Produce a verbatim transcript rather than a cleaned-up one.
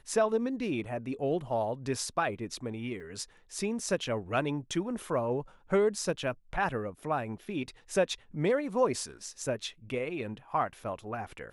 Seldom indeed had the old hall, despite its many years, seen such a running to and fro, heard such a patter of flying feet, such merry voices, such gay and heartfelt laughter.